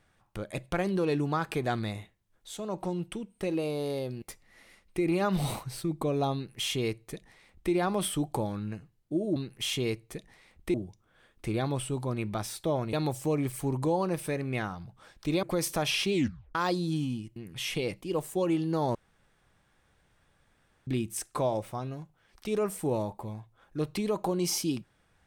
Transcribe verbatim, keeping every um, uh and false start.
e prendo le lumache da me. Sono con tutte le... Tiriamo su con la shit. Tiriamo su con... Uh, shit. Uh. Tiriamo su con i bastoni. Tiriamo fuori il furgone, fermiamo. Tiriamo questa shit. Ai, shit. Tiro fuori il no. Blitz, cofano. Tiro il fuoco. Lo tiro con i sig.